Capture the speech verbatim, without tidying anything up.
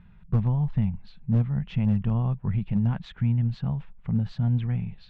Above all things, never chain a dog where he cannot screen himself from the sun's rays.